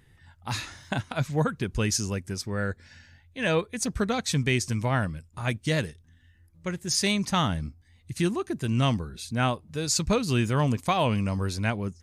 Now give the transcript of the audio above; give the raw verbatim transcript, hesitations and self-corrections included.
I've worked at places like this where, you know, it's a production-based environment. I get it. But at the same time, if you look at the numbers, now, supposedly they're only following numbers, and that was